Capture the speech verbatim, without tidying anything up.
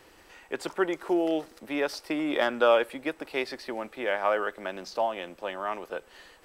It's a pretty cool V S T, and uh, if you get the K sixty-one P, I highly recommend installing it and playing around with it.